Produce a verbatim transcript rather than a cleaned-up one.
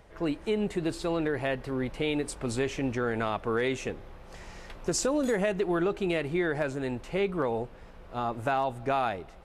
into the cylinder head to retain its position during operation. The cylinder head that we're looking at here has an integral uh, valve guide.